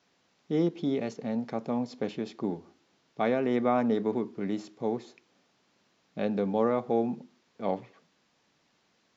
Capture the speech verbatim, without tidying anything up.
A P S N Katong Special School Paya Lebar Neighbourhood Police Post and the Moral Home of